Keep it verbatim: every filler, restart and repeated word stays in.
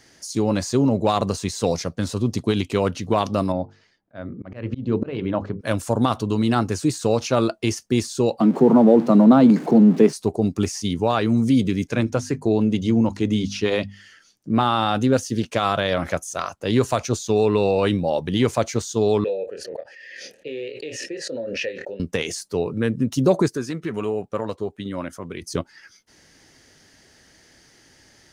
se uno guarda sui social, penso a tutti quelli che oggi guardano eh, magari video brevi, no? Che è un formato dominante sui social, e spesso ancora una volta non hai il contesto complessivo, hai un video di trenta secondi di uno che dice ma diversificare è una cazzata, io faccio solo immobili, io faccio solo questo qua. E, e spesso non c'è il contesto. Ti do questo esempio e volevo però la tua opinione, Fabrizio.